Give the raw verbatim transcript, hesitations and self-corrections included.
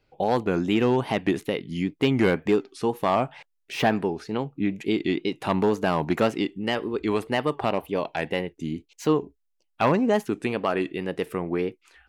all the little habits that you think you have built so far shambles, you know, you it, it, it tumbles down because it never it was never part of your identity. So I want you guys to think about it in a different way.